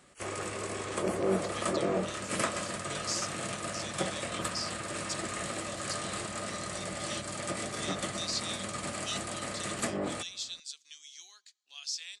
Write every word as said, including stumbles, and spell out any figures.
Populations of New York, Los Angeles.